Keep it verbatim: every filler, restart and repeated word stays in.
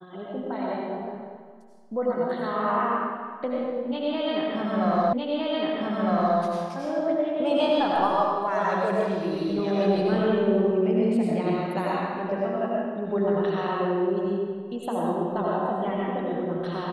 ไม้ขึ้นไปแล้วบนหลังคาเป็นแง่งๆอ่ะทำเหรอแง่งๆอ่ะทำเหรอเออเป็นแง่งไม่ได้แบบว่าวางไว้บนทีวีๆโนเนี่ยไม่มีไม่เลยไม่มีสัญญาณจากมันจะต้องแบบอยู่บนหลังคาเลยมีเสาเสารับสัญญาณที่แบบอยู่บนหลังคา